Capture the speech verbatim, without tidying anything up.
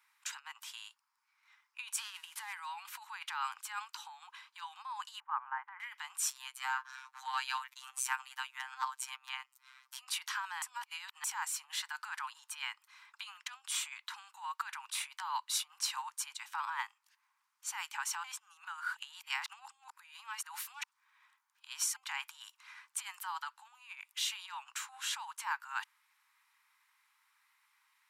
纯问题：预计李在镕副会长将同有贸易往来的日本企业家或有影响力的元老见面，听取他们下形势的各种意见，并争取通过各种渠道寻求解决方案。下一条消息：你们和一点回应啊，都封以新宅地建造的公寓适用出售价格。